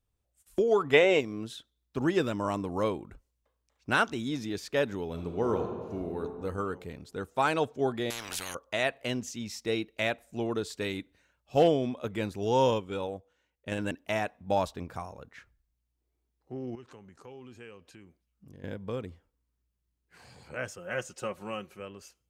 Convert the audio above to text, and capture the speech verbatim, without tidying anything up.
four games, three of them are on the road. It's not the easiest schedule in the world for the Hurricanes. Their final four games are at N C State, at Florida State, home against Louisville, and then at Boston College. Ooh, it's going to be cold as hell, too. Yeah, buddy. That's a, that's a tough run, fellas.